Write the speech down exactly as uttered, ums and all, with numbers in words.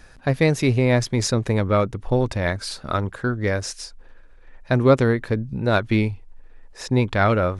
I fancy he asked me something about the poll tax on Kyrgyzs, and whether it could not be sneaked out of.